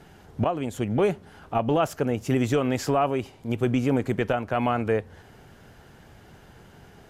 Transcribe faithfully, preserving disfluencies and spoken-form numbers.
Баловень судьбы, обласканный телевизионной славой, непобедимый капитан команды.